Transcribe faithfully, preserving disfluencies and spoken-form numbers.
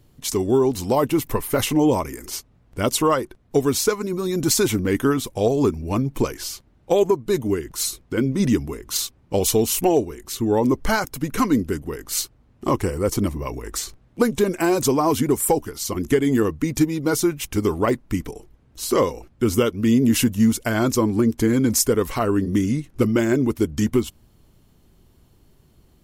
It's the world's largest professional audience. That's right. Over seventy million decision makers all in one place. All the big wigs, then medium wigs. Also small wigs who are on the path to becoming big wigs. Okay, that's enough about wigs. LinkedIn Ads allows you to focus on getting your B two B message to the right people. So, does that mean you should use ads on LinkedIn instead of hiring me, the man with the deepest...